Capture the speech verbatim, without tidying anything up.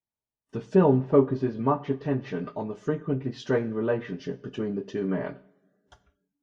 The film focuses much attention on the frequently strained relationship between the two men.